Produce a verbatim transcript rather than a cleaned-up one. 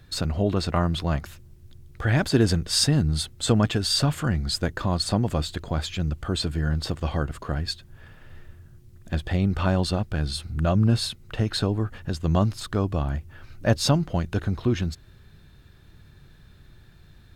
and hold us at arm's length. Perhaps it isn't sins so much as sufferings that cause some of us to question the perseverance of the heart of Christ. As pain piles up, as numbness takes over, as the months go by, at some point the conclusion